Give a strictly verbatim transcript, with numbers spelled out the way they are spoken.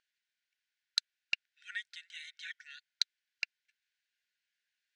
Monen cendia idia cuma